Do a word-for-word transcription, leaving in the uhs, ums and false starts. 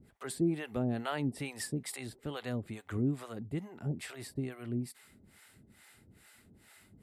preceded by a nineteen sixties Philadelphia groover that didn't actually see a release.